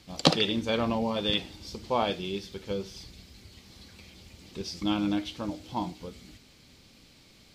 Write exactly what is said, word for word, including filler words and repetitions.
uh, fittings. I don't know why they supply these, because this is not an external pump, but